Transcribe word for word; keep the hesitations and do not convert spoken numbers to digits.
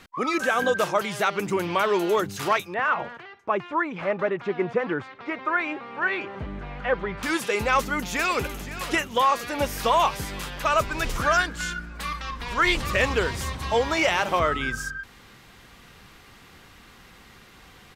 When you download the Hardee's app and join My Rewards right now, buy three hand-breaded chicken tenders, get three free. Every Tuesday now through June. Get lost in the sauce, caught up in the crunch. Free tenders, only at Hardee's.